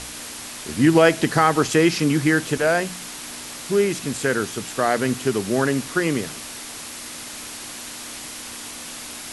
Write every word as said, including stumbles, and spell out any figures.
If you like the conversation you hear today, please consider subscribing to the Warning Premium.